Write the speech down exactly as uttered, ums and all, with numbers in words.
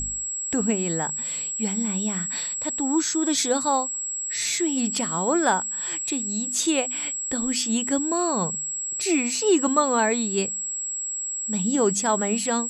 对了，原来呀，他读书的时候睡着了，这一切都是一个梦，只是一个梦而已。没有敲门声，